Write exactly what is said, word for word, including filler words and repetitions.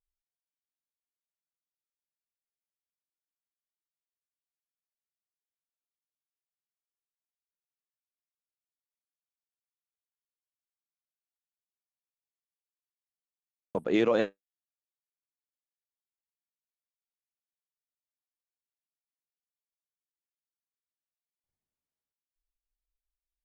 طب ايه رأيك؟